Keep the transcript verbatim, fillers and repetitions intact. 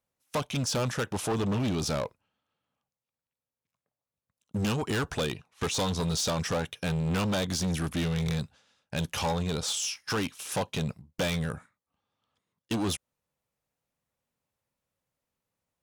fucking soundtrack before the movie was out. No airplay for songs on this soundtrack, and no magazines reviewing it and calling it a straight fucking banger. It was